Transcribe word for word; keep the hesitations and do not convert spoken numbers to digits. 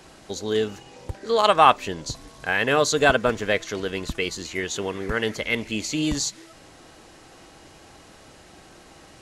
live. There's a lot of options. Uh, and I also got a bunch of extra living spaces here, so when we run into N P Cs,